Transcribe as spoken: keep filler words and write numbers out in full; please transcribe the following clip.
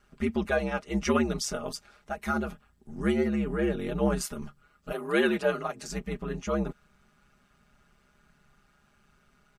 people going out enjoying themselves, that kind of really, really annoys them. They really don't like to see people enjoying them.